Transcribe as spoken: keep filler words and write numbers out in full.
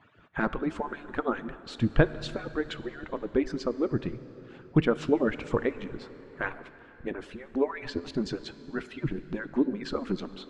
Happily for mankind, stupendous fabrics reared on the basis of liberty, which have flourished for ages, have, in a few glorious instances, refuted their gloomy sophisms.